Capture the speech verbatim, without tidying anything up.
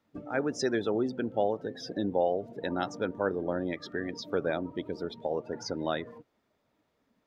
I would say there's always been politics involved, and that's been part of the learning experience for them because there's politics in life.